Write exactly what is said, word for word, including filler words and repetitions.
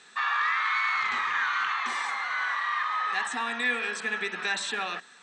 That's how I knew it was going to be the best show.